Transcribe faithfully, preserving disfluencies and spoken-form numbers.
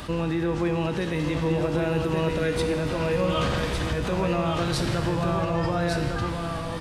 Dito po yung mga tent, hindi po makadaan itong mga tricycle na ito ngayon. Ito po, nakakalusot na po mga kababayan.